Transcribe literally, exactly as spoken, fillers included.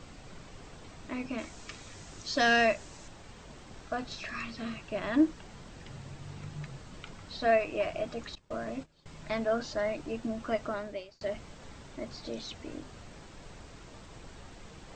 Okay, so let's try that again. So yeah, it explodes, and also you can click on these. So let's do speed.